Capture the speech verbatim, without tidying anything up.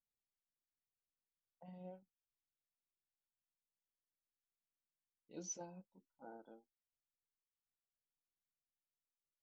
É, exato, cara.